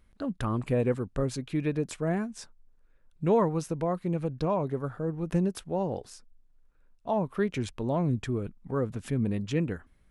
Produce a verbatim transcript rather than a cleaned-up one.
No tomcat ever persecuted its rats, nor was the barking of a dog ever heard within its walls. All creatures belonging to it were of the feminine gender.